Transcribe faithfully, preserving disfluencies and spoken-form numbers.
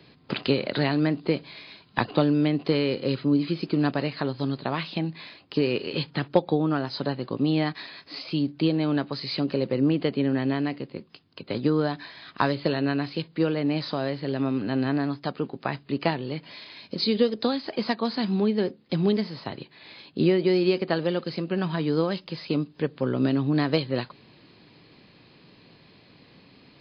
porque realmente actualmente es muy difícil que una pareja, los dos no trabajen, que está poco uno a las horas de comida. Si tiene una posición que le permite, tiene una nana que te, que te ayuda. A veces la nana sí es piola en eso, a veces la, la nana no está preocupada de explicarle. Entonces yo creo que toda esa, esa cosa es muy de, es muy necesaria. Y yo, yo diría que tal vez lo que siempre nos ayudó es que siempre, por lo menos una vez de las